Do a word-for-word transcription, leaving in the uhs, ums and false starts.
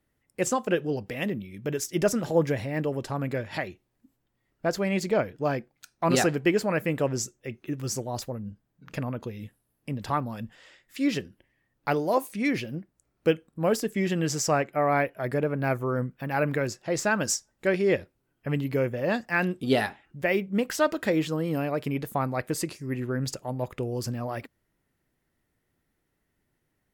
it's not that it will abandon you, but it's it doesn't hold your hand all the time and go, hey, that's where you need to go. Like, honestly, yeah. the biggest one I think of is, it, it was the last one canonically in the timeline, Fusion. I love Fusion, but most of Fusion is just like, all right, I go to the nav room and Adam goes, hey, Samus, go here. And then you go there, and yeah, they mix up occasionally, you know, like you need to find like the security rooms to unlock doors, and they're like,